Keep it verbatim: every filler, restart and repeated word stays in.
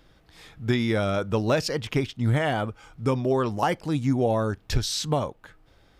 The, uh, the less education you have, the more likely you are to smoke.